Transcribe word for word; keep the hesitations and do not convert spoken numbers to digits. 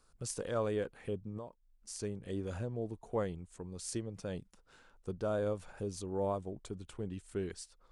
Mister Elliot had not seen either him or the Queen from the seventeenth, the day of his arrival, to the twenty-first.